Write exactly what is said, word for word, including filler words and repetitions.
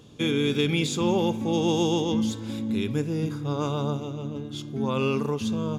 De mis ojos que me dejas cual rosa.